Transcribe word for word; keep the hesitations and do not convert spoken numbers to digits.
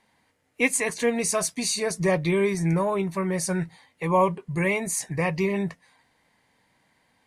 It's extremely suspicious that there is no information about brains that didn't